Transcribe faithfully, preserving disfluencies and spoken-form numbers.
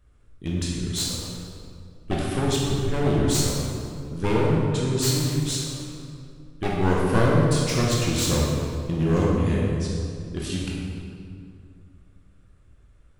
into yourself. But first prepare yourself there to receive yourself. It were fun to trust yourself in your own hands if you can.